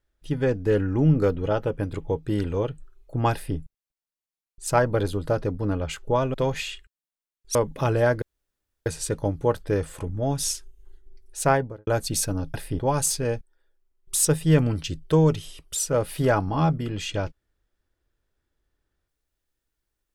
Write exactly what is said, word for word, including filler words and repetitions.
obiective de lungă durată pentru copiii lor, cum ar fi să aibă rezultate bune la școală, toși, să aleagă să se comporte frumos, să aibă relații sănătoase, să fie muncitori, să fie amabili și atât.